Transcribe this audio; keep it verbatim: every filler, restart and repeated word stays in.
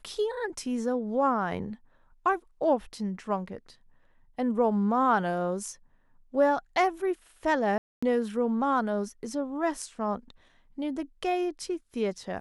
Chianti's a wine. I've often drunk it. And Romano's, well, every fella knows Romano's is a restaurant near the Gaiety Theatre.